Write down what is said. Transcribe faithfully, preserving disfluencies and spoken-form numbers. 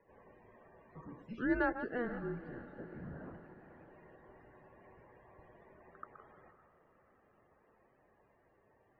We're gonna have to end this.